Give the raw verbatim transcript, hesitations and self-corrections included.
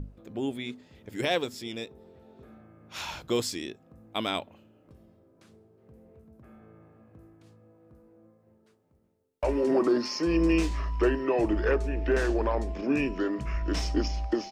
The movie, if you haven't seen it, go see it. I'm out. When they see me, they know that every day when I'm breathing, it's, it's, it's